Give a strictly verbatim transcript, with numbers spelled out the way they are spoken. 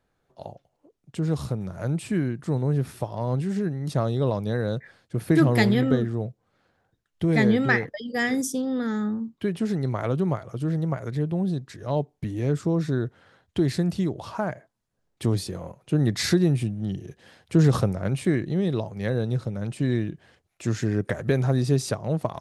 哦，就是很难去这种东西防，就是你想一个老年人就非常容易就感觉被这种，感觉买了对对一个安心吗？对，就是你买了就买了，就是你买的这些东西只要别说是对身体有害就行，就是你吃进去你就是很难去，因为老年人你很难去就是改变他的一些想法